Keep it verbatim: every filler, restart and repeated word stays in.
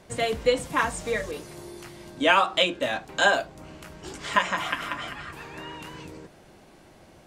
Say this past Spirit Week. Y'all ate that up. Ha ha ha ha.